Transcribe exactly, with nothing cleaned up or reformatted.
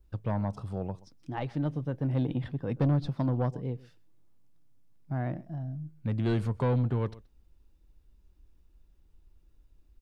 het plan had gevolgd? Nou, ik vind dat altijd een hele ingewikkeld. Ik ben nooit zo van de what if. Maar... Uh... Nee, die wil je voorkomen door het